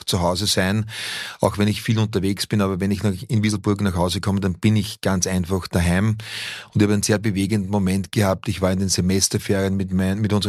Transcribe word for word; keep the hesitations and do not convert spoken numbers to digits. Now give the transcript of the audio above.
zu Hause sein, auch wenn ich viel unterwegs bin, aber wenn ich nach, in Wieselburg nach Hause komme, dann bin ich ganz einfach daheim. Und ich habe einen sehr bewegenden Moment gehabt. Ich war in den Semesterferien mit, mein, mit unserer